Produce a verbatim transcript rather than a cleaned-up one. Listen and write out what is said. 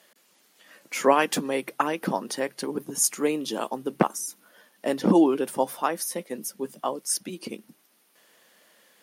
Try to make eye contact with the stranger on the bus and hold it for five seconds without speaking.